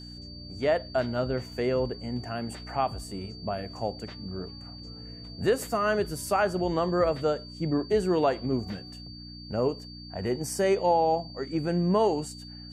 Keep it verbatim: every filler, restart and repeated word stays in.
Yet another failed end times prophecy by a cultic group. This time it's a sizable number of the Hebrew Israelite movement. Note, I didn't say all or even most,